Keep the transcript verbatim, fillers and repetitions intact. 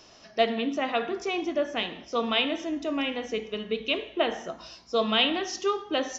That means I have to change the sign. So minus into minus, it will become plus. So minus two plus